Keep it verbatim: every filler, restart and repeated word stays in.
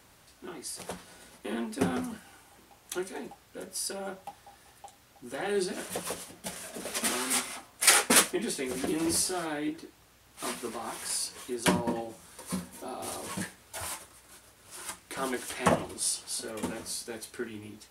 Nice. And, um, okay, that's, uh, that is it. Um, interesting, the inside of the box is all uh, comic panels, so that's, that's pretty neat.